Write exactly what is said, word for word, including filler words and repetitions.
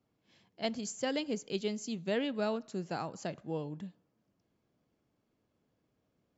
And he's selling his agency very well to the outside world.